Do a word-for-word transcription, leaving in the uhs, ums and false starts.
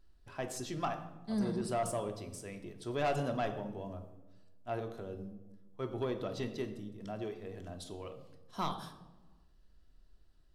还持续卖，嗯、这个就是要稍微谨慎一点，除非它真的卖光光了，那就可能会不会短线见低点，那就也很难说了。好。